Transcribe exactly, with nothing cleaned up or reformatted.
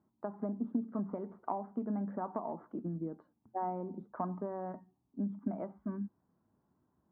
dass wenn ich nicht von selbst aufgebe, mein Körper aufgeben wird. Weil ich konnte nichts mehr essen.